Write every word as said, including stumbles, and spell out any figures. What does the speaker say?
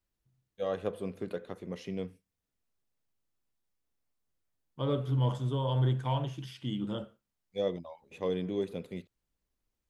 Ja, ich habe so eine Filterkaffeemaschine. Oder du machst so amerikanischer Stil, hä? Ja, genau. Ich hau den durch, dann trinke ich.